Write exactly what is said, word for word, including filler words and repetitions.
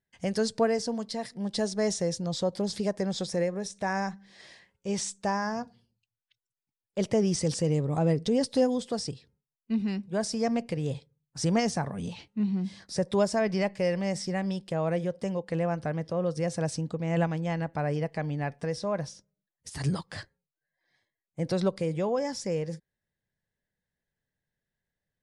Entonces, por eso muchas, muchas veces nosotros, fíjate, nuestro cerebro está, está, él te dice el cerebro, a ver, yo ya estoy a gusto así, uh-huh. yo así ya me crié, así me desarrollé. Uh-huh. O sea, tú vas a venir a quererme decir a mí que ahora yo tengo que levantarme todos los días a las cinco y media de la mañana para ir a caminar tres horas. Estás loca. Entonces, lo que yo voy a hacer es